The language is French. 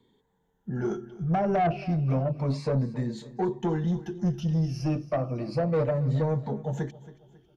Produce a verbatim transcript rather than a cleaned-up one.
Le Malachigan possède des otolithes utilisés par les Amérindiens pour confectionner